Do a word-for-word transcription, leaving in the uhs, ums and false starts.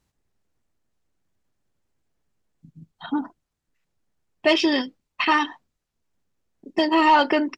但是他，但他还要跟